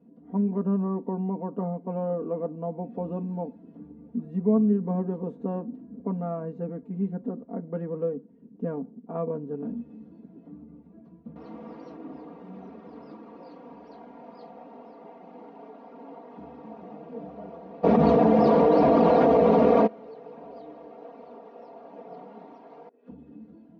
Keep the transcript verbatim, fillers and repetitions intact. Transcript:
সংগঠনৰ কৰ্মকৰ্তাসকলৰ লগত নৱপ্ৰজন্মক জীৱন নিৰ্বাহ ব্যৱস্থাপনা হিচাপে কৃষি ক্ষেত্ৰত আগবাঢ়িবলৈ তেওঁ আহ্বান জনায়।